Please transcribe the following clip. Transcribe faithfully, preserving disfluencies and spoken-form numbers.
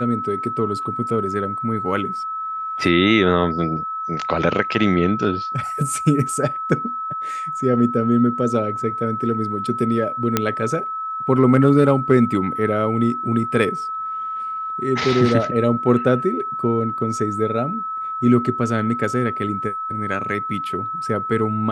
pensamiento de que todos los computadores eran como iguales. Sí, no, mm, ¿cuáles requerimientos? Sí, exacto. Sí, a mí también me pasaba exactamente lo mismo. Yo tenía, bueno, en la casa, por lo menos no era un Pentium, era un, i- un i tres, eh, pero era, era un portátil con, con seis de RAM. Y lo que pasaba en mi casa era que el internet era re picho, o sea, pero